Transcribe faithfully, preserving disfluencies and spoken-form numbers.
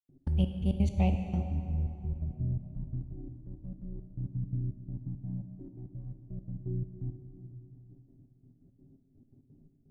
He is right now.